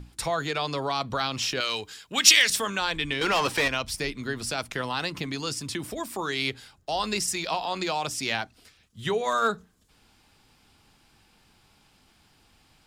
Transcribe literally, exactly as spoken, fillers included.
Target on the Rob Brown Show, which airs from nine to noon on the Fan Upstate in Greenville, South Carolina, and can be listened to for free on the C- on the Odyssey app. Your